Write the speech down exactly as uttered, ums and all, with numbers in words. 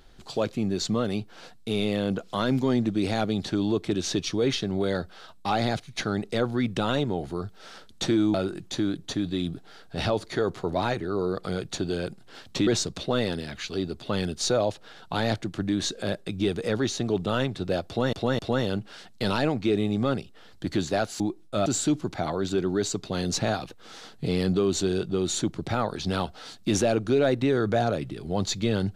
collecting this money, and I'm going to be having to look at a situation where I have to turn every dime over to uh, to to the healthcare provider, or uh, to the to ERISA plan. Actually, the plan itself, I have to produce uh, give every single dime to that plan plan plan, and I don't get any money, because that's uh, the superpowers that ERISA plans have, and those uh, those superpowers. Now, is that a good idea or a bad idea? Once again,